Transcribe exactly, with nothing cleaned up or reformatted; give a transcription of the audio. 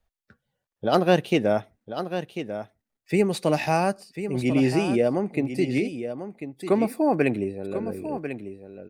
الآن غير كذا الآن غير كذا في مصطلحات في إنجليزية ممكن تجي ممكن تكون مفهومة بالإنجليزي تكون مفهومة بالإنجليزي